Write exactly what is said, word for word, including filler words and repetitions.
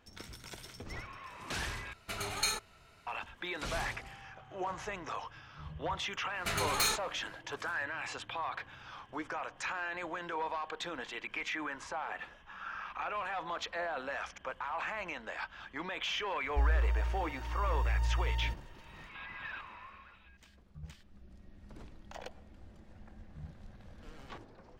Be in the back. One thing though, once you transfer the suction to Dionysus Park, we've got a tiny window of opportunity to get you inside. I don't have much air left, but I'll hang in there. You make sure you're ready before you throw that switch.